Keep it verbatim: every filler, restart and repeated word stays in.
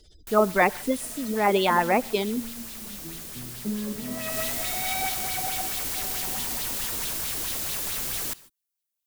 Your breakfast is ready, I reckon.